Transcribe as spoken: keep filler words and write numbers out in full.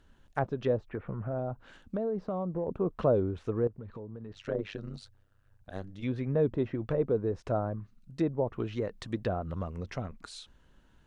At a gesture from her, Melisande brought to a close the rhythmical ministrations, and, using no tissue paper this time, did what was yet to be done among the trunks.